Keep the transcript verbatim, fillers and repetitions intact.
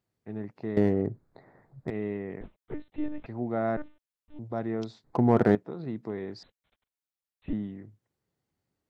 en el que eh, pues tiene que jugar varios como retos y pues sí,